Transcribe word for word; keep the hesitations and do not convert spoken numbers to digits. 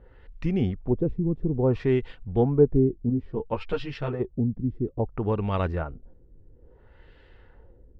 তিনি পঁচাশি বছর বয়সে বোম্বেতে উনিশশো অষ্টাশি সালে উনত্রিশে অক্টোবর মারা যান।